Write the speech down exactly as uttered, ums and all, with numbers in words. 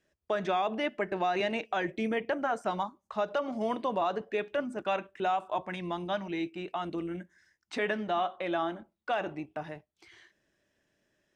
पंजाब के पटवारियों ने अल्टीमेटम का समा खत्म होने तो बाद कैप्टन सरकार खिलाफ अपनी मंगां नूं लेके आंदोलन छेड़न का ऐलान कर दिता है।